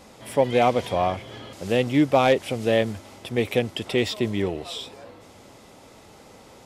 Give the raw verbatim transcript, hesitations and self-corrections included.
from the abattoir, and then you buy it from them to make into tasty meals.